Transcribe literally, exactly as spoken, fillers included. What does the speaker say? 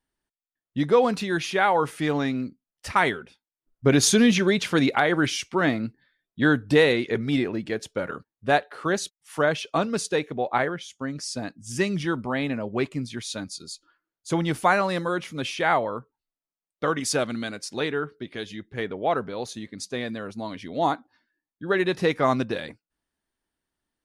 You go into your shower feeling tired, but as soon as you reach for the Irish Spring, your day immediately gets better. That crisp, fresh, unmistakable Irish Spring scent zings your brain and awakens your senses. So when you finally emerge from the shower, thirty-seven minutes later, because you pay the water bill so you can stay in there as long as you want, you're ready to take on the day.